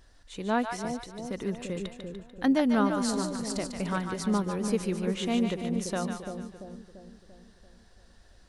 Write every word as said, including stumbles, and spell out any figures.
"She likes it," said Uhtred, and then rather slunk a step behind his mother as if he were ashamed of himself.